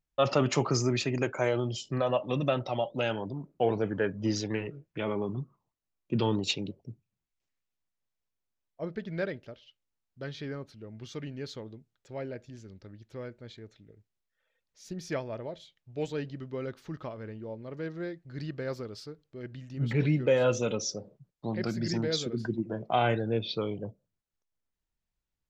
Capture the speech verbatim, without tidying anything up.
Bunlar tabii çok hızlı bir şekilde kayanın üstünden atladı. Ben tam atlayamadım. Orada bir de dizimi yaraladım. Bir de onun için gittim. Abi peki ne renkler? Ben şeyden hatırlıyorum. Bu soruyu niye sordum? Twilight'i izledim tabii ki. Twilight'ten şey hatırlıyorum. Simsiyahlar var. Boz ayı gibi böyle full kahverengi olanlar ve, ve gri beyaz arası. Böyle bildiğimiz Gri okyanus. beyaz arası. Burada Hepsi gri bizim bir beyaz sürü arası. gri beyaz. Aynen hepsi öyle.